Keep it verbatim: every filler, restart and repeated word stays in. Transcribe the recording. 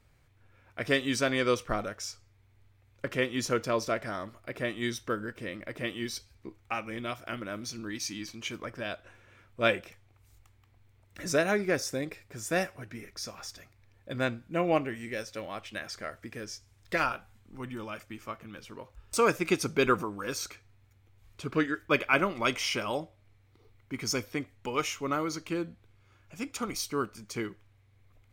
I can't use any of those products. I can't use Hotels dot com. I can't use Burger King. I can't use, oddly enough, M and M's and Reese's and shit like that. Like, is that how you guys think? Because that would be exhausting. And then, no wonder you guys don't watch NASCAR. Because, God, would your life be fucking miserable. So I think it's a bit of a risk to put your... Like, I don't like Shell. Because I think Bush, when I was a kid... I think Tony Stewart did too.